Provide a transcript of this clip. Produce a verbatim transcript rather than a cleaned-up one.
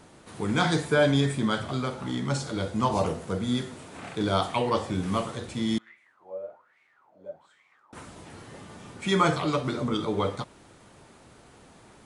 والناحية الثانية فيما يتعلق بمسألة نظر الطبيب إلى عورة المرأة فيما يتعلق بالأمر الأول